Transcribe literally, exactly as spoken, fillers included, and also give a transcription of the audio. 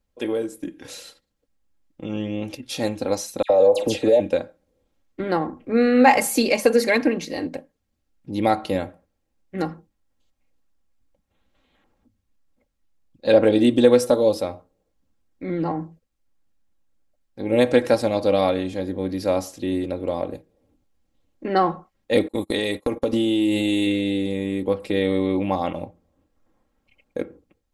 Tutti questi. Mm, che c'entra la strada? Un incidente No. Mm, beh, sì, è stato sicuramente un incidente. di macchina. No. Era prevedibile questa cosa? No. Non è per cause naturali, cioè tipo disastri naturali. No. È, è colpa di qualche umano.